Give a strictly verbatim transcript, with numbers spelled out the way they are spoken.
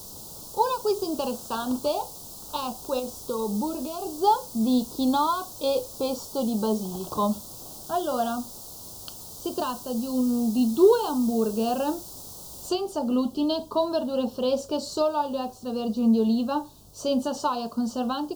Un acquisto interessante è questo burgers di quinoa e pesto di basilico. Allora, si tratta di, un, di due hamburger senza glutine, con verdure fresche, solo olio extravergine di oliva, senza soia, conservanti,